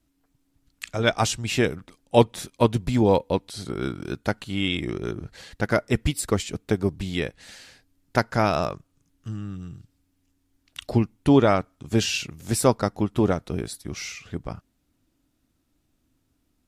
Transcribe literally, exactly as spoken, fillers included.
ale aż mi się od, odbiło od taki, taka epickość od tego bije, taka mm, kultura, wyż, wysoka kultura to jest już chyba.